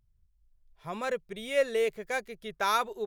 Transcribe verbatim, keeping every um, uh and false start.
हमर प्रिय लेखकक किताब